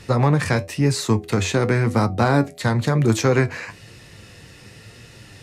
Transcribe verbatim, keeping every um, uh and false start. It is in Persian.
زمان خطی صبح تا شبه و بعد کم کم دچار